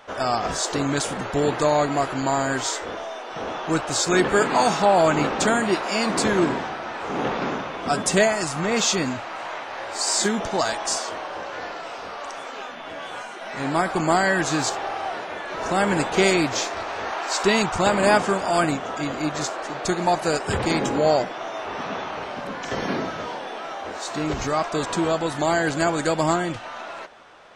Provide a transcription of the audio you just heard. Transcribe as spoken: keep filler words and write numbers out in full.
Uh, Sting missed with the Bulldog. Michael Myers with the sleeper. Oh, and he turned it into a Transmission suplex. And Michael Myers is climbing the cage. Sting climbing after him. Oh, and he, he, he just he took him off the, the cage wall. Sting dropped those two elbows. Myers now with a go behind.